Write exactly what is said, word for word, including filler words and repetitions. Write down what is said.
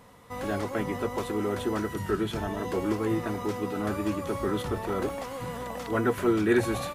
जहाँ गीत पॉसिबल अच्छी वंडरफुल प्रोड्यूसर हमारा बबलू भाई बहुत बहुत धन्यवाद गीत प्रोड्यूस कर वंडरफुल लिरिसिस्ट